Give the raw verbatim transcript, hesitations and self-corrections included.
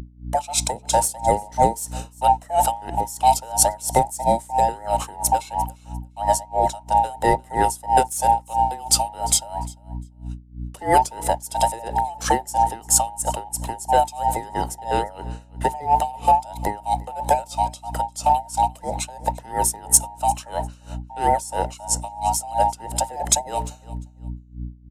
Better state testing of growth when proven investigators are responsible for barrier transmission, as awarded the Nobel Prize for Medicine in nineteen eighty. Current efforts to develop new drugs and vaccines against postpartum virus behavior have been hindered by an inability to continuously capture the parasites in vitro. Researchers are also active developing it.